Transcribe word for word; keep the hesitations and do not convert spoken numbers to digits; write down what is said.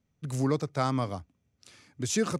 גבולות הטעם הרע. בשיר